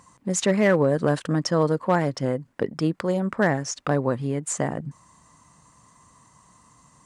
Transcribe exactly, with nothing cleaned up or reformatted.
Mister Harewood left Matilda quieted, but deeply impressed by what he had said.